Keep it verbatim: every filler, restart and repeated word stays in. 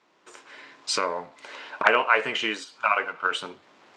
So I don't. I think she's not a good person.